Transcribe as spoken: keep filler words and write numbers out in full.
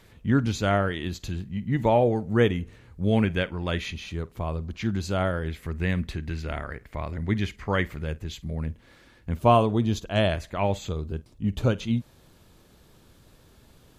Your desire is to, you've already wanted that relationship, Father, but your desire is for them to desire it, Father. And we just pray for that this morning. And Father, we just ask also that you touch each